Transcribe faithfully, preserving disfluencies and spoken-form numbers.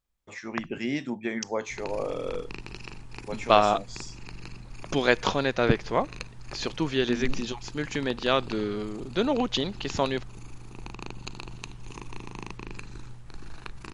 voiture hybride ou bien une voiture, euh, voiture Bah, essence? pour être honnête avec toi, surtout via les Mhm. exigences multimédia de, de nos routines qui sont